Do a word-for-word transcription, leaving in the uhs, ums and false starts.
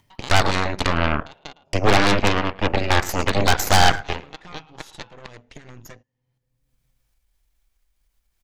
qua dentro sicuramente non puoi rilassarti, rilassarti. Il campus però è pieno zeppo.